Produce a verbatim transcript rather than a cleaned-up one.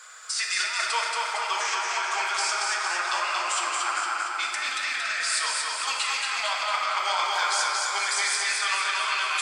Si di lato quando usciamo a conversare con una donna musulmana. Intenta adesso, non chiediamo a Waters come si sentono le donne musulmane.